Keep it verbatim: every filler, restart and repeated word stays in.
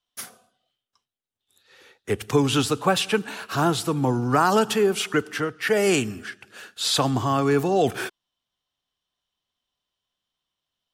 It poses the question, has the morality of Scripture changed, somehow evolved?